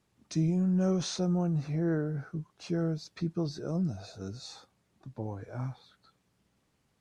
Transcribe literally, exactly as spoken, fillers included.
Do you know someone here who cures people's illnesses? The boy asked.